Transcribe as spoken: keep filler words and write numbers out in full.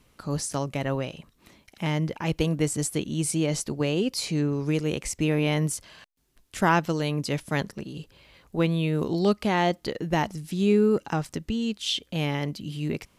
coastal getaway. And I think this is the easiest way to really experience traveling differently. When you look at that view of the beach and you